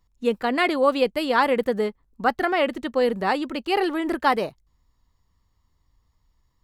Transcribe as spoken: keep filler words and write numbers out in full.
என் கண்ணாடி ஓவியத்தை யார் எடுத்தது? பத்திரமா எடுத்துட்டு போயிருந்தா இப்படி கீறல் விழுந்திருக்காதே.